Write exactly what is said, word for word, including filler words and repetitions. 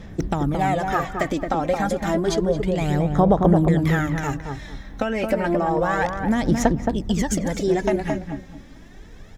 ติดต่อไม่ได้แล้วค่ะแต่ติดต่อได้ครั้งสุดท้ายเมื่อชั่วโมงที่แล้วเขาบอกกำลังเดินทางค่ะก็เลยกำลังรอว่าน่าอีกสักอีกสักสิบนาทีแล้วกันนะคะ